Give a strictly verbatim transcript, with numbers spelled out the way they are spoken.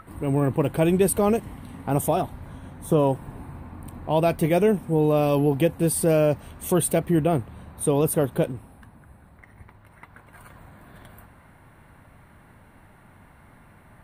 and we're going to put a cutting disc on it and a file. So all that together, we'll uh, we'll get this uh, first step here done. So let's start cutting.